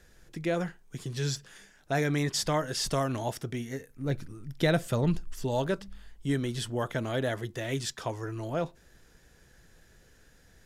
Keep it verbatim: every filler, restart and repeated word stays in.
together. We can just, like, I mean, it's start it's starting off to be like, get it filmed, vlog it. You and me just working out every day, just covered in oil.